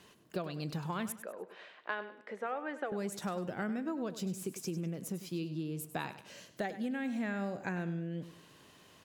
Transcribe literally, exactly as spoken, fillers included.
going into high school. Because um, I was always told, I remember watching sixty minutes a few years back, that you know how um,